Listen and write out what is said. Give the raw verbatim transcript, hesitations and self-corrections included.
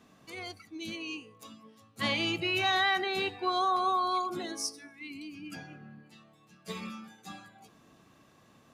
with me may be an equal mystery.